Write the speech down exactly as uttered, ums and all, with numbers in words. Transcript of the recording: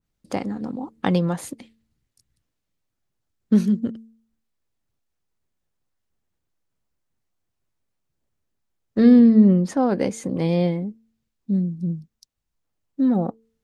みたいなのもありますね。うん、そうですね。うんうん。もう